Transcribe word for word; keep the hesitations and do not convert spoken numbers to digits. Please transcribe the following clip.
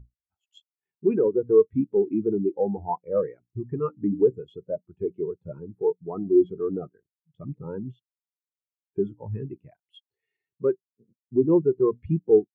We know that there are people even in the Omaha area who cannot be with us at that particular time for one reason or another, sometimes physical handicaps. But we know that there are people